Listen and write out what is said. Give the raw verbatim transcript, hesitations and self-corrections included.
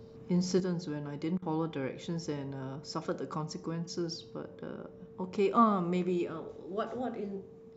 incidents when I didn't follow directions and uh suffered the consequences but uh okay uh maybe uh what what in